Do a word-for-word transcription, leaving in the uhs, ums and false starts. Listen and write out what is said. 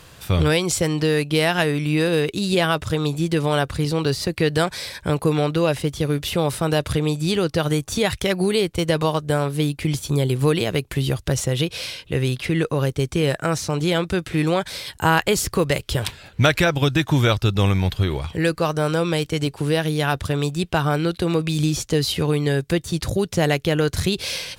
Enfin. Oui, une scène de guerre a eu lieu hier après-midi devant la prison de Sequedin. Un commando a fait irruption en fin d'après-midi. L'auteur des tirs cagoulés était d'abord d'un véhicule signalé volé avec plusieurs passagers. Le véhicule aurait été incendié un peu plus loin à Escobec. Macabre découverte dans le Montreuillois. Le corps d'un homme a été découvert hier après-midi par un automobiliste sur une petite route à la Caloterie.